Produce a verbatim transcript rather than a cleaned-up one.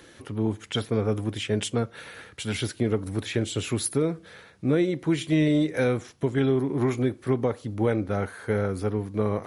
To były wczesne lata dwutysięczne, przede wszystkim rok dwa tysiące szósty. No i później po wielu różnych próbach i błędach, zarówno